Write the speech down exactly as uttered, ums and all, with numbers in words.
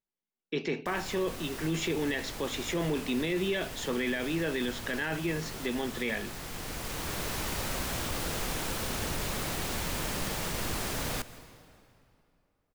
Este espacio incluye una exposición multimedia sobre la vida de los Canadiens de Montreal.